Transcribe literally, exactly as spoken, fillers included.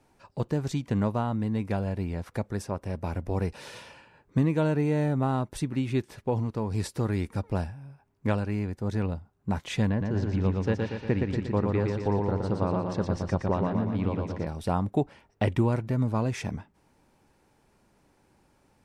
otevřít nová minigalerie v kapli svaté Barbory. Minigalerie má přiblížit pohnutou historii kaple. Galerii vytvořil nadšenec z Bílovce, který při tvorbě spolupracoval třeba s kaplanem Bíloveckého zámku Eduardem Valešem.